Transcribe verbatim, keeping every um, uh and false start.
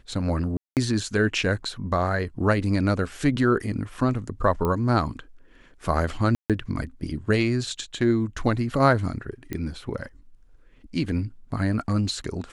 Someone raises their checks by writing another figure in front of the proper amount. five hundred might be raised to twenty-five hundred in this way, even by an unskilled